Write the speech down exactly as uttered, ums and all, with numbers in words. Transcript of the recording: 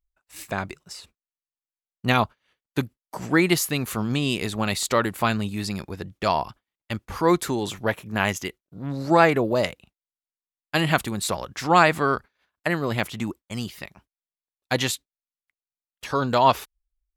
fabulous. Now, the greatest thing for me is when I started finally using it with a D A W, and Pro Tools recognized it right away. I didn't have to install a driver. I didn't really have to do anything. I just turned off